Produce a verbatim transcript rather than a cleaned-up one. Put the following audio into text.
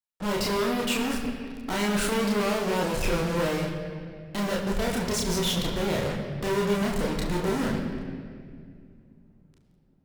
Why, to learn the truth, I am afraid you are rather thrown away, and that without the disposition to bear, there will be nothing to be borne.